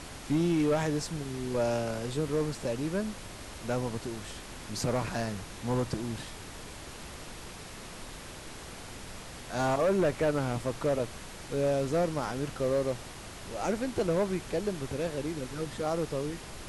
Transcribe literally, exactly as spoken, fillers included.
في واحد اسمه جون راموس تقريبا، ده ما بطيقوش بصراحه، يعني ما بطيقوش. اقول لك انا هفكرك، ظهر مع امير كرارة، وعارف انت اللي هو بيتكلم بطريقه غريبه كده وشعره طويل.